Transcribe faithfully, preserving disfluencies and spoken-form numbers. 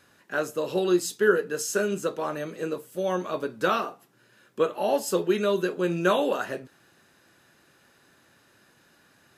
as the Holy Spirit descends upon him in the form of a dove. But also we know that when Noah had